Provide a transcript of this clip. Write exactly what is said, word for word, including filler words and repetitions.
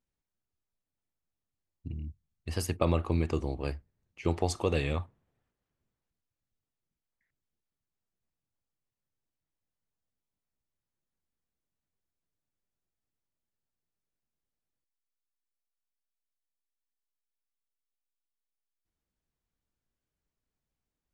Mm. Et ça, c'est pas mal comme méthode en vrai. Tu en penses quoi d'ailleurs?